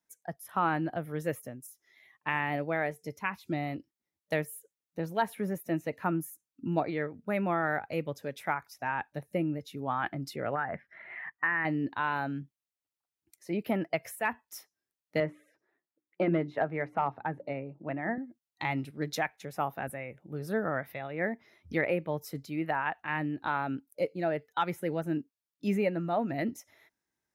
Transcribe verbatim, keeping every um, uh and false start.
a ton of resistance. And whereas detachment, there's there's less resistance. It comes more, you're way more able to attract that, the thing that you want into your life. And um, so you can accept this image of yourself as a winner and reject yourself as a loser or a failure. You're able to do that. And, um, it, you know, it obviously wasn't easy in the moment,